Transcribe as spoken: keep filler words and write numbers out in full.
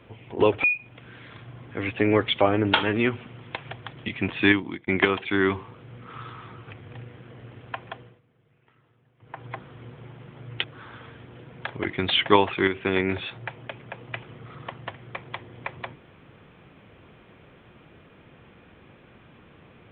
low. Everything works fine in the menu. You can see we can go through we can scroll through things.